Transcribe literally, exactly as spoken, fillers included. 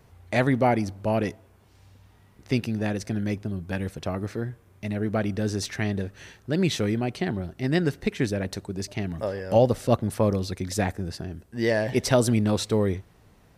everybody's bought it thinking that it's going to make them a better photographer. And everybody does this trend of, let me show you my camera. And then the pictures that I took with this camera, oh, yeah. all the fucking photos look exactly the same. Yeah. It tells me no story.